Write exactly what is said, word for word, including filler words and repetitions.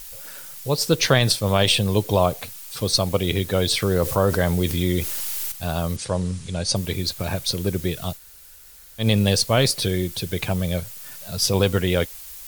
What's the transformation look like for somebody who goes through a program with you, um, from, you know, somebody who's perhaps a little bit un- and in their space to, to becoming a, a celebrity?